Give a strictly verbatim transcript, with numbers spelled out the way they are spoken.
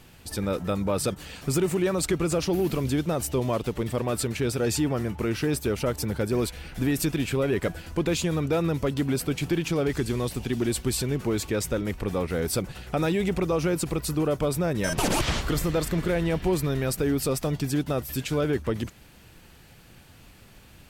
Донбасса. Взрыв в Ульяновске произошел утром девятнадцатого марта. По информации эм че эс России, в момент происшествия в шахте находилось двести три человека. По уточненным данным, погибли сто четыре человека, девяносто три были спасены, поиски остальных продолжаются. А на юге продолжается процедура опознания. В Краснодарском крае неопознанными остаются останки девятнадцати человек, погибших